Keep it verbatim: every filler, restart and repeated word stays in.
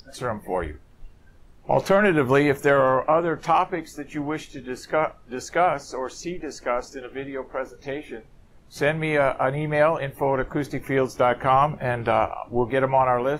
answer them for you. Alternatively, if there are other topics that you wish to discuss, discuss or see discussed in a video presentation, send me a, an email, info at acoustic fields dot com, and uh, we'll get them on our list.